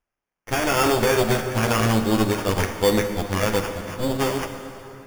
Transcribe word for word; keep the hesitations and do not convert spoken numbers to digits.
Keine Ahnung, wer du bist, keine Ahnung, wo du bist, aber ich freue mich total, dass du zuhörst.